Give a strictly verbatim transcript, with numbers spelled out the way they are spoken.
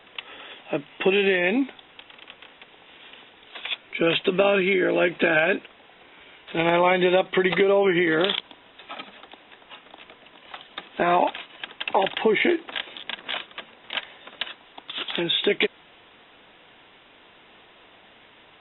I put it in just about here like that, and I lined it up pretty good over here. Now I'll push it and stick it